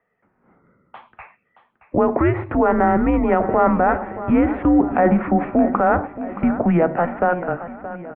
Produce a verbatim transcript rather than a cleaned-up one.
Wakristo wanaamini ya kwamba Yesu alifufuka siku ya Pasaka.